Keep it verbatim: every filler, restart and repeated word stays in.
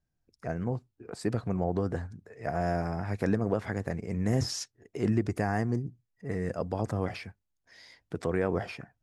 يعني النقط، سيبك من الموضوع ده. يعني هكلمك بقى في حاجة تانية. الناس اللي بتعامل آه، أبهاتها وحشة، بطريقة وحشة.